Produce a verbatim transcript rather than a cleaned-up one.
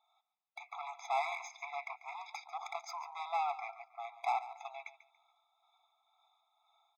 Die Polizei ist weder gewillt noch dazu in der Lage, mit meinen Daten verlegt